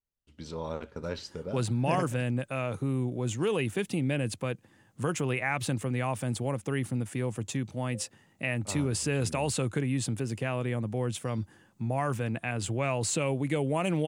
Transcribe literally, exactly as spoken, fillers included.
biz o arkadaşlara. Was Marvin, uh, who was really fifteen minutes, but virtually absent from the offense, one of three from the field for two points and two oh, assists. Also could have used some physicality on the boards from Marvin as well. So we go one and